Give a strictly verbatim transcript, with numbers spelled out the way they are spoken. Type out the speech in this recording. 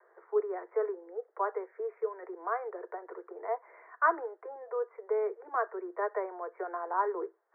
Furia celui mic poate fi și un reminder pentru tine, amintindu-ți de imaturitatea emoțională a lui.